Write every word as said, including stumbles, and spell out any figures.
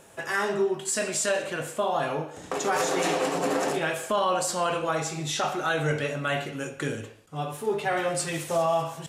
an angled semicircular file to actually, you know, file a side away so you can shuffle it over a bit and make it look good. Alright, before we carry on too far,